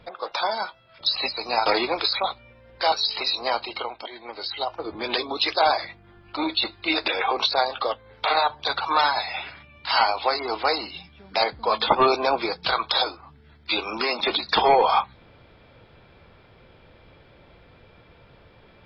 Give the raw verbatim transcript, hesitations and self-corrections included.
ก็ท่าสิสัญญาอะไรนั่นก็สลับการสิสัญญาที่กรงปรินั่นก็สลับแล้วก็มีในมูจิได้กูจิตเปียเดือดฮุนไซน์ก็ปราบจะขมายหาไว้ไว้ได้ก็ทำนั่งเวียดตามเธอเปลี่ยนเมียนจะดิโท